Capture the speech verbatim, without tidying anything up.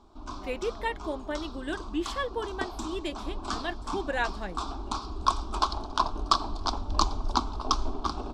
Credit card কোম্পানিগুলোর বিশাল পরিমাণ ফি দেখে আমার খুব রাগ হয়।